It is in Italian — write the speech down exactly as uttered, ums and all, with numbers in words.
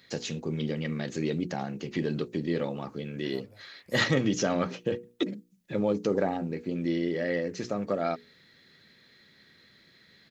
c'ha cinque milioni e mezzo di abitanti, è più del doppio di Roma, quindi Vabbè, diciamo che è molto grande, quindi eh, ci sta ancora